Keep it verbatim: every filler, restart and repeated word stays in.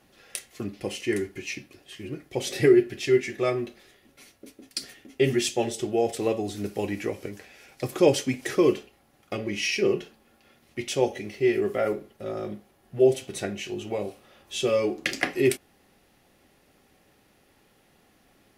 from the posterior, excuse me, posterior pituitary gland in response to water levels in the body dropping. Of course, we could and we should be talking here about um, water potential as well. So if